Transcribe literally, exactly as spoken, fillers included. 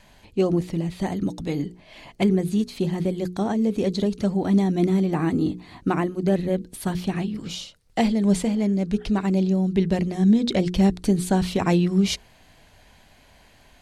يوم الثلاثاء المقبل. المزيد في هذا اللقاء الذي أجريته أنا منال العاني مع المدرب صافي عيوش. أهلا وسهلا بك معنا اليوم بالبرنامج الكابتن صافي عيوش.